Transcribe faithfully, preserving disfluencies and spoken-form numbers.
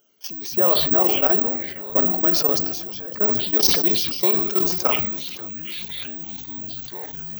S'inicia a finals d'any quan comença l'estació seca i els camins són transitables.